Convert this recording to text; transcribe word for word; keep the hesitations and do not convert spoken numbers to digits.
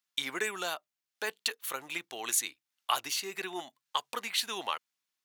ഇവിടെയുള്ള pet friendly policy അതിശയകരവും അപ്രതീക്ഷിതവുമാണ്.